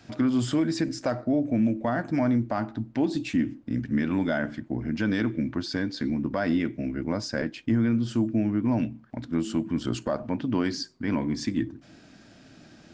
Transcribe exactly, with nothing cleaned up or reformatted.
Grosso do Sul ele se destacou como o quarto maior impacto positivo. Em primeiro lugar ficou Rio de Janeiro com um por cento, segundo Bahia com um vírgula sete por cento e Rio Grande do Sul com um vírgula um por cento. Mato Grosso do Sul com seus quatro vírgula dois por cento vem logo em seguida.